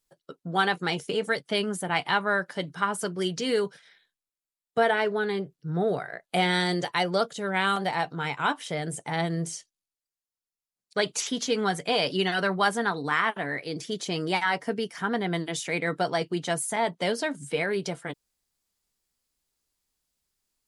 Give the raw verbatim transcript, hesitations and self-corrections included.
one of my favorite things that I ever could possibly do, but I wanted more. And I looked around at my options and like teaching was it, you know, there wasn't a ladder in teaching. Yeah, I could become an administrator, but like we just said, those are very different